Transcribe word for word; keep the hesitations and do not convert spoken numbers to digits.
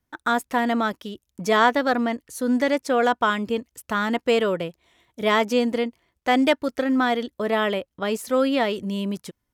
ആസ്ഥാനമാക്കി ജാതവർമ്മൻ സുന്ദരചോള പാണ്ഡ്യൻ സ്ഥാനപ്പേരോടെ രാജേന്ദ്രൻ തന്റെ പുത്രന്മാരിൽ ഒരാളെ വൈസ്രോയിയായി നിയമിച്ചു.